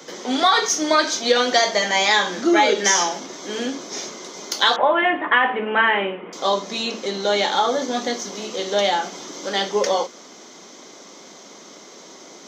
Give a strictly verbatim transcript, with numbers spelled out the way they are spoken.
much, much younger than I am Good. right now. Mm? I've always had the mind of being a lawyer. I always wanted to be a lawyer when I grow up.